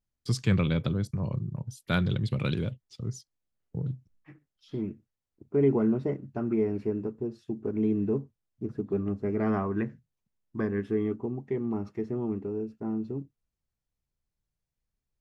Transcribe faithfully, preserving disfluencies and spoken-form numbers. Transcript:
Entonces que en realidad tal vez no, no están en la misma realidad, ¿sabes? O- Sí, pero igual, no sé, también siento que es súper lindo y súper, no sé, agradable ver el sueño como que más que ese momento de descanso,